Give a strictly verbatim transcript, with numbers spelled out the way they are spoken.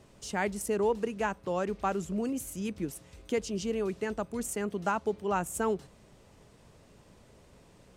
deixar de ser obrigatório para os municípios que atingirem oitenta por cento da população